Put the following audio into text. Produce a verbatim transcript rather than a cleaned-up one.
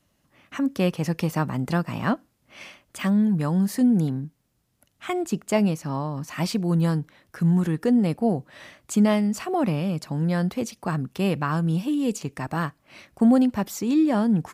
함께 계속해서 만들어가요. 장명순님, 한 직장에서 사십오 년 근무를 끝내고 지난 삼월에 정년 퇴직과 함께 마음이 해이해질까 봐 굿모닝 팝스 일 년